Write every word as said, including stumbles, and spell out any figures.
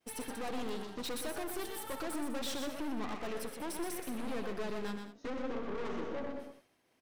Стихотворение начался концерт с показа небольшого фильма о полете в космос Юрия Гагарина.